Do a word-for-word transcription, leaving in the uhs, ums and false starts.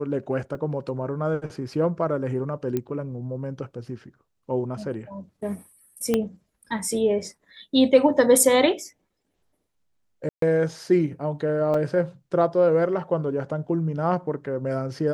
le cuesta como tomar una decisión para elegir una película en un momento específico o una serie. Sí, así es. ¿Y te gusta ver series? Eh, sí, aunque a veces trato de verlas cuando ya están culminadas porque me da ansiedad